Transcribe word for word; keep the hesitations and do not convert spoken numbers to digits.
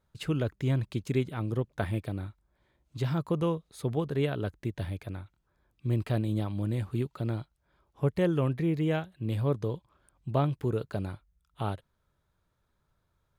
ᱠᱤᱪᱷᱩ ᱞᱟᱹᱠᱛᱤᱭᱟᱱ ᱠᱤᱪᱨᱤᱡ ᱟᱸᱜᱨᱚᱯ ᱛᱟᱦᱮᱸ ᱠᱟᱱᱟ ᱡᱟᱦᱟᱸ ᱠᱚᱫᱚ ᱥᱚᱵᱚᱫ ᱨᱮᱭᱟᱜ ᱞᱟᱹᱠᱛᱤ ᱛᱟᱦᱮᱸ ᱠᱟᱱᱟ, ᱢᱮᱱᱠᱷᱟᱱ ᱤᱧᱟᱹᱜ ᱢᱚᱱᱮ ᱦᱩᱭᱩᱜ ᱠᱟᱱᱟ ᱦᱳᱴᱮᱞ ᱞᱚᱱᱰᱨᱤ ᱨᱮᱭᱟᱜ ᱱᱮᱦᱚᱨ ᱫᱚ ᱵᱟᱝ ᱯᱩᱨᱟᱹᱜ ᱠᱟᱱᱟ ᱟᱨ